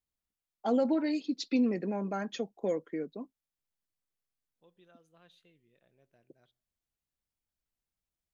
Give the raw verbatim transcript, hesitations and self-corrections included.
Alabora'yı hiç bilmedim, ondan çok korkuyordum. O biraz daha şey bir e, ne derler?